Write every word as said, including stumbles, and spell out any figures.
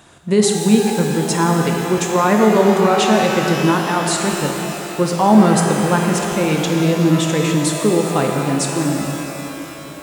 This week of brutality, which rivaled old Russia if it did not outstrip it, was almost the blackest page in the administration's cruel fight against women.